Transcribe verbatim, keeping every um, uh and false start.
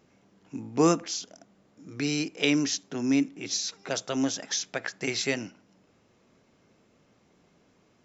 Burt's Bee aims to meet its customers' expectation